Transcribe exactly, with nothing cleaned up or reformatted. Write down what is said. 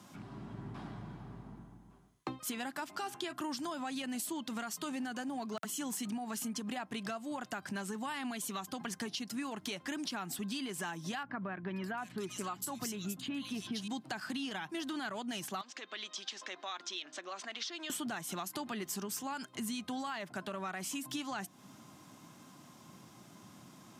Северокавказский окружной военный суд в Ростове-на-Дону огласил седьмого сентября приговор так называемой «Севастопольской четверки». Крымчан судили за якобы организацию в Севастополе ячейки Хизбут Тахрира, международной исламской политической партии. Согласно решению суда, севастополец Руслан Зейтулаев, которого российские власти